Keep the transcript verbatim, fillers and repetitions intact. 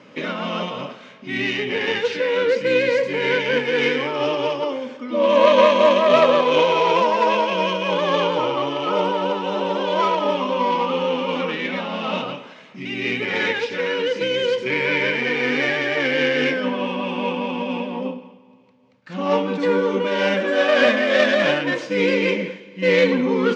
In excelsis Deo gloria, in excelsis Deo. Come to Bethlehem and see, in whose